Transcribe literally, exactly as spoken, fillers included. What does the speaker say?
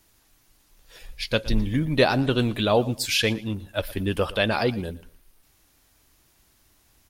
Statt den Lügen der anderen Glauben zu schenken, erfinde doch deine eigenen.